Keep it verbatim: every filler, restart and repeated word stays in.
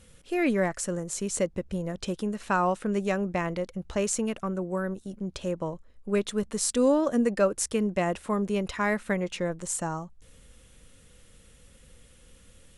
"Here, Your Excellency," said Peppino, taking the fowl from the young bandit and placing it on the worm-eaten table, which, with the stool and the goatskin bed, formed the entire furniture of the cell.